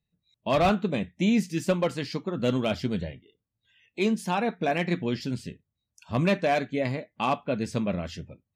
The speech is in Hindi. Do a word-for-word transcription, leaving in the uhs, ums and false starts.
और अंत में तीस दिसंबर से शुक्र धनु राशि में जाएंगे। इन सारे प्लैनेटरी पोजीशन से हमने तैयार किया है आपका दिसंबर राशिफल।